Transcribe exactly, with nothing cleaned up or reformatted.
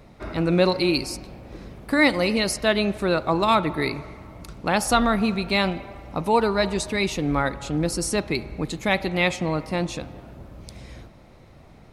and the Middle East. Currently, he is studying for a law degree. Last summer, he began a voter registration march in Mississippi, which attracted national attention.